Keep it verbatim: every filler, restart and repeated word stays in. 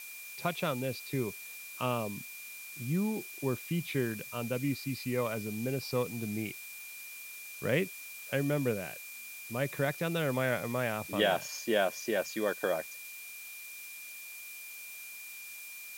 touch on this too. Um, you were featured on W C C O as a Minnesotan to meet, right? I remember that. Am I correct on that, or am I am I off on yes, that? Yes, yes, yes. You are correct.